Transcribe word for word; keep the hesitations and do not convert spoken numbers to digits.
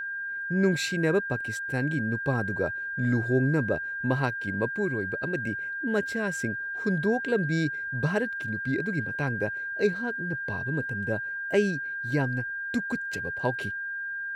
ꯅꯨꯡꯁꯤꯅꯕ ꯄꯥꯀꯤꯁꯇꯥꯟꯒꯤ ꯅꯨꯄꯥꯗꯨꯒ ꯂꯨꯍꯣꯡꯅꯕ ꯃꯍꯥꯛꯀꯤ ꯃꯄꯨꯔꯣꯏꯕ ꯑꯃꯗꯤ ꯃꯆꯥꯁꯤꯡ ꯍꯨꯟꯗꯣꯛꯂꯝꯕꯤ ꯚꯥꯔꯠꯀꯤ ꯅꯨꯄꯤ ꯑꯗꯨꯒꯤ ꯃꯇꯥꯡꯗ ꯑꯩꯍꯥꯛꯅ ꯄꯥꯕ ꯃꯇꯝꯗ ꯑꯩ ꯌꯥꯝꯅ ꯇꯨꯀꯠꯆꯕ ꯐꯥꯎꯈꯤ ꯫